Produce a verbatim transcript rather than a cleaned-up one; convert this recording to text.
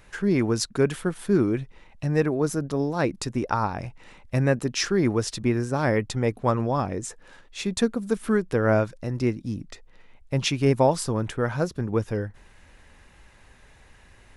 tree was good for food, and that it was a delight to the eye, and that the tree was to be desired to make one wise, she took of the fruit thereof, and did eat. And she gave also unto her husband with her.